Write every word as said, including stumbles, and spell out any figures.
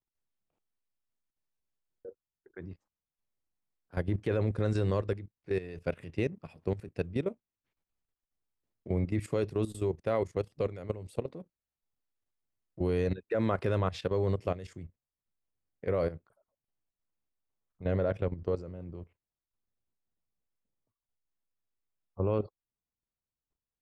الفكرة دي هجيب كده، ممكن انزل النهارده اجيب فرختين احطهم في التتبيله، ونجيب شويه رز وبتاع وشويه خضار نعملهم سلطه، ونتجمع كده مع الشباب ونطلع نشوي. ايه رايك؟ نعمل اكله من بتوع زمان دول. خلاص.